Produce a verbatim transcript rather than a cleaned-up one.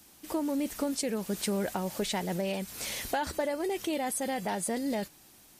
کوم امید کوم چې روغ جوړ او خوشاله وي. په خبرونه کې را سره د ازل